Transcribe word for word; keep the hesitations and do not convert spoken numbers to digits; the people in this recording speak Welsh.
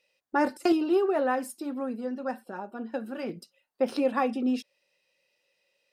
Mae'r teulu welais di flwyddyn ddiwethaf yn hyfryd, felly rhaid i ni